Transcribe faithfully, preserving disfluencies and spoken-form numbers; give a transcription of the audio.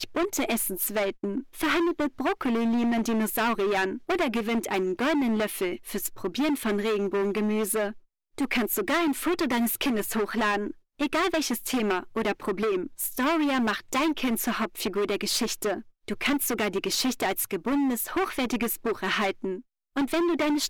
bunte Essenswelten, verhandelt Brokkoli mit Dinosauriern oder gewinnt einen goldenen Löffel fürs Probieren von Regenbogengemüse. Du kannst sogar ein Foto deines Kindes hochladen. Egal welches Thema oder Problem, Storia macht dein Kind zur Hauptfigur der Geschichte. Du kannst sogar die Geschichte als gebundenes, hochwertiges Buch erhalten. Und wenn du deine